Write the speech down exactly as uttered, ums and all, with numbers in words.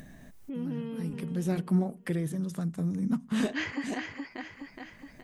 Bueno, hay que empezar como crees en los fantasmas y no.